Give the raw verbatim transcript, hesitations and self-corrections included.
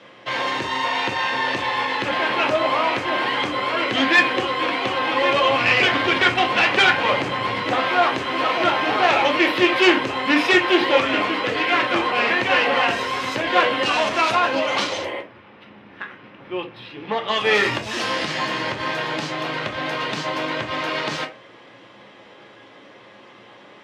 L'autre, il m'a gravé.